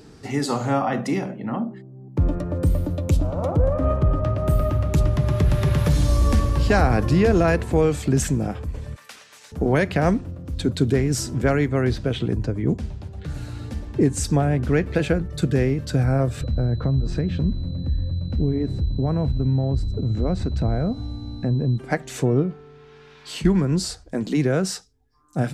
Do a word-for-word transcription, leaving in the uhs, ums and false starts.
his or her idea, you know? Yeah, dear Lightwolf listener, welcome to today's very, very special interview. It's my great pleasure today to have a conversation with one of the most versatile and impactful humans and leaders I've